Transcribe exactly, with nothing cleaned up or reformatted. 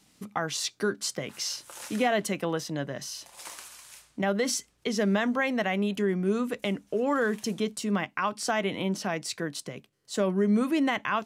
are skirt steaks. You gotta take a listen to this. Now this is a membrane that I need to remove in order to get to my outside and inside skirt steak. So removing that out